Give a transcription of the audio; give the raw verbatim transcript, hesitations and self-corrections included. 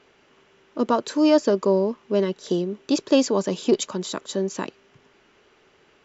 about two years ago when I came this place was A huge construction site